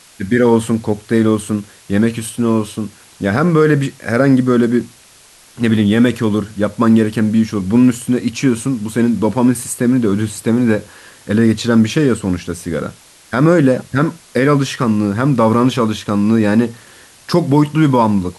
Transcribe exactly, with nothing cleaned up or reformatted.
Bira olsun, kokteyl olsun, yemek üstüne olsun. Ya hem böyle bir herhangi böyle bir ne bileyim yemek olur, yapman gereken bir iş olur. Bunun üstüne içiyorsun. Bu senin dopamin sistemini de ödül sistemini de ele geçiren bir şey ya sonuçta sigara. Hem öyle hem el alışkanlığı hem davranış alışkanlığı yani çok boyutlu bir bağımlılık.